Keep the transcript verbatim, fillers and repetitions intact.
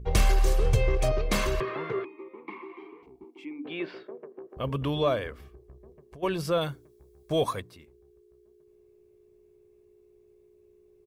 Чингис Абдулаев. Польза похоти.